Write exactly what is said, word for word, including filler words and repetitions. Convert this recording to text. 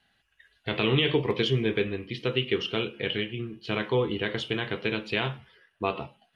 Kataluniako prozesu independentistatik euskal herrigintzarako irakaspenak ateratzea bata.